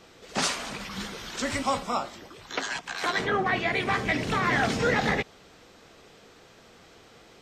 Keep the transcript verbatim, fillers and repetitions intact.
Chicken hot pot. Coming your way, any rocket fire!